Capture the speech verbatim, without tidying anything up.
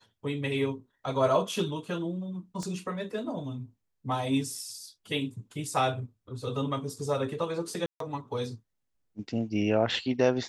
o e-mail. Agora, Outlook eu não consigo te prometer, não, mano. Mas, quem, quem sabe? Eu estou dando uma pesquisada aqui, talvez eu consiga achar alguma coisa. Entendi. Eu acho que deve